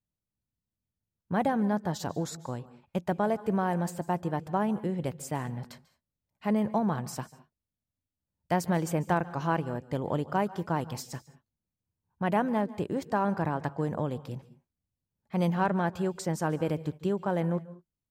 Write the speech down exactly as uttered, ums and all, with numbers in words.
Madame Natasha uskoi, että balettimaailmassa pätivät vain yhdet säännöt. Hänen omansa. Täsmällisen tarkka harjoittelu oli kaikki kaikessa. Madame näytti yhtä ankaralta kuin olikin. Hänen harmaat hiuksensa oli vedetty tiukalle nut